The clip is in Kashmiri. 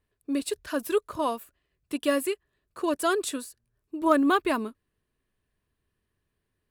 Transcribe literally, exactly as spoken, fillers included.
مےٚ چھ تھزرُک خوف تکیازِ کھوژان چھُس بۄن ما پیمہٕ۔